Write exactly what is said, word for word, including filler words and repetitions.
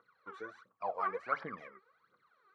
Und es auch eine Flasche nehmen.